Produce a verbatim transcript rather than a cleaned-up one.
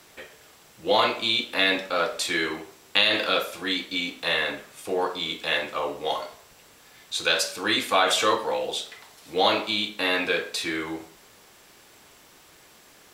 one E and a two, and a three E and, four E and a one. So that's three five-stroke rolls, one E and a two,